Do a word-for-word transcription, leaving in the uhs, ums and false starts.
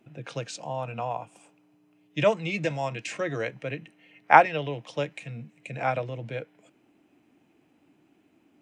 the clicks on and off. You don't need them on to trigger it, but it, adding a little click can, can add a little bit